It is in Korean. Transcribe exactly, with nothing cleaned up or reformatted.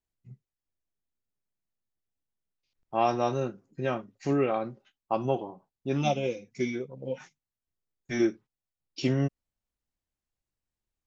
아, 나는 그냥 굴을 안, 안 먹어. 옛날에 그, 어, 그,